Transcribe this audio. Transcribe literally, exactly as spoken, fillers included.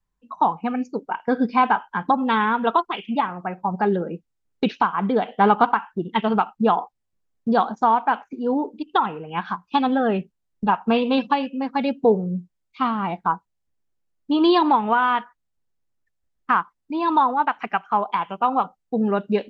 ของให้มันสุกอะก็คือแค่แบบอ่ะต้มน้ำแล้วก็ใส่ทุกอย่างลงไปพร้อมกันเลยปิดฝาเดือดแล้วเราก็ตักกินอาจจะแบบเหยาะเหยาะซอสแบบซีอิ๊วนิดหน่อยอะไรเงี้ยค่ะแค่นั้นเลยแบบไม่ไม่ค่อยไม่ค่อยได้ปรุงใช่ค่ะนี่นี่ยังมองว่าค่ะนี่ยังมองว่าแบบผัดกะเพราแอบจะต้องแบบปรุงรสเยอะ